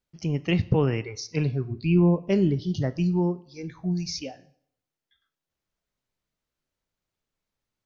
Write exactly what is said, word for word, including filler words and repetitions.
Tiene tres poderes: el ejecutivo, el legislativo y el judicial.